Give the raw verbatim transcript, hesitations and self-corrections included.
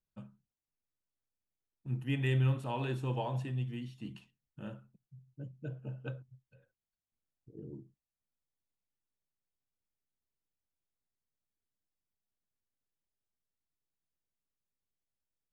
Ja. Und wir nehmen uns alle so wahnsinnig wichtig. Ja.